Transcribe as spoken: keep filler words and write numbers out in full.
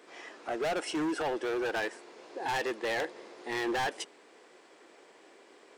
I've got a fuse holder that I've added there, and that